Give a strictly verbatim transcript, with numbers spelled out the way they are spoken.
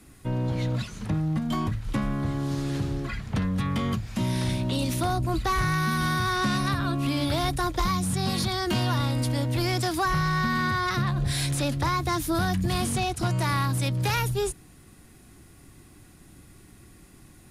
Il faut qu'on parle, plus le temps passe et je m'éloigne, je peux plus te voir. C'est pas ta faute mais c'est trop tard, c'est peut-être